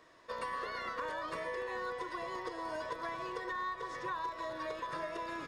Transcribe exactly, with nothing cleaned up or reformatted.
I'm looking out the window at the rain and I was driving me crazy.